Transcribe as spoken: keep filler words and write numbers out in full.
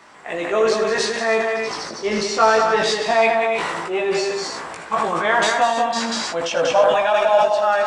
And it goes in this tank. Inside this tank is a couple of air stones, which are bubbling up all the time.